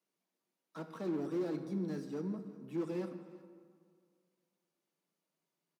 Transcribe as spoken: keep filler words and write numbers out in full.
Après le Realgymnasium, Dürer